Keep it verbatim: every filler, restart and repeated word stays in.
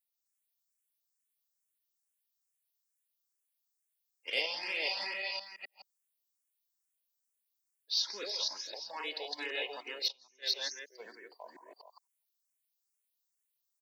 ええー。すごいですね。あんまり透明で影を示すというか。